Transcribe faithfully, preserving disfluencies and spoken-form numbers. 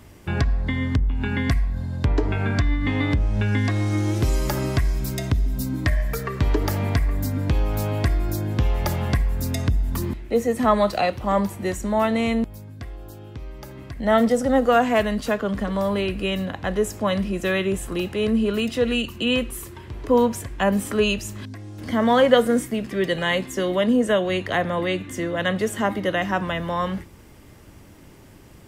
This is how much I pumped this morning. Now I'm just gonna go ahead and check on Kamole again. At this point, he's already sleeping. He literally eats, poops, and sleeps. Kamole doesn't sleep through the night, so when he's awake, I'm awake too. And I'm just happy that I have my mom.